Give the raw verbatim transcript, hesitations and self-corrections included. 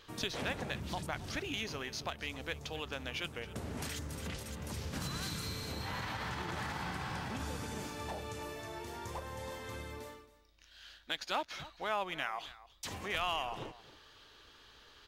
So they're going to knock back pretty easily despite being a bit taller than they should be. Next up, where are we now? We are